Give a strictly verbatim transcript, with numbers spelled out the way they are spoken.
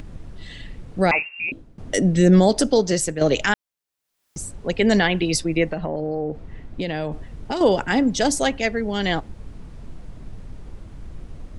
Right. The multiple disability. I, like in the nineties, we did the whole, you know, oh, I'm just like everyone else.